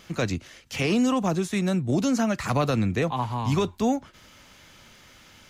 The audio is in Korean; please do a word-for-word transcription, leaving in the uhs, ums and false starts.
까지 개인으로 받을 수 있는 모든 상을 다 받았는데요. 아하. 이것도